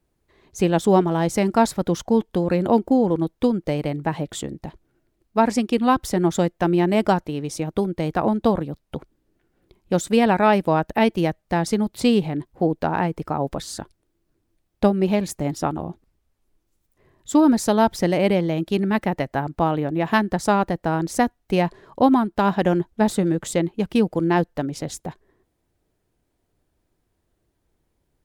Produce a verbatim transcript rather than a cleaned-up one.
Sillä suomalaiseen kasvatuskulttuuriin on kuulunut tunteiden väheksyntä. Varsinkin lapsen osoittamia negatiivisia tunteita on torjuttu. Jos vielä raivoat, äiti jättää sinut siihen, huutaa äiti kaupassa. Tommi Helsteen sanoo. Suomessa lapselle edelleenkin mäkätetään paljon ja häntä saatetaan sättiä oman tahdon, väsymyksen ja kiukun näyttämisestä.